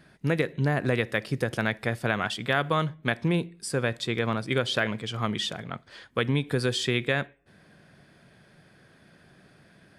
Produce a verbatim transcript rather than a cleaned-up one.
Ne, ne legyetek hitetlenekkel felemás igában, mert mi szövetsége van az igazságnak és a hamisságnak, vagy mi közössége